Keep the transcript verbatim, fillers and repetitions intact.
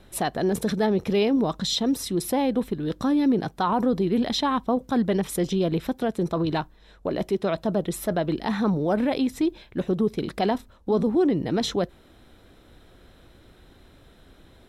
سات أن استخدام كريم واقي الشمس يساعد في الوقاية من التعرض للأشعة فوق البنفسجية لفترة طويلة، والتي تعتبر السبب الأهم والرئيسي لحدوث الكلف وظهور النمش